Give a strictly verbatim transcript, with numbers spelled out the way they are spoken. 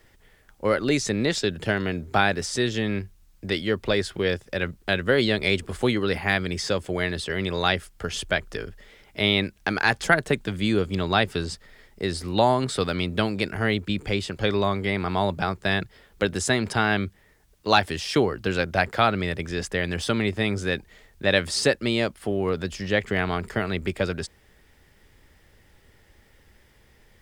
or at least initially determined by a decision that you're placed with at a at a very young age before you really have any self-awareness or any life perspective. And um, I try to take the view of, you know, life is is long, so that, I mean, don't get in a hurry, be patient, play the long game. I'm all about that. But at the same time, life is short. There's a dichotomy that exists there, and there's so many things that, that have set me up for the trajectory I'm on currently because of this.